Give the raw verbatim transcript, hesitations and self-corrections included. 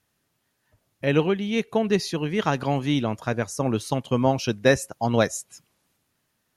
Elle reliait Condé-sur-Vire à Granville en traversant le centre Manche d'est en ouest.